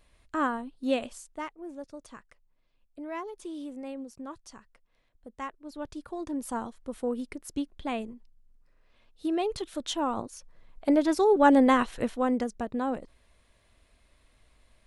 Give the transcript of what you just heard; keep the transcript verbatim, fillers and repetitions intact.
Ah, yes, that was little Tuck. In reality his name was not Tuck, but that was what he called himself before he could speak plain. He meant it for Charles, and it is all one enough if one does but know it.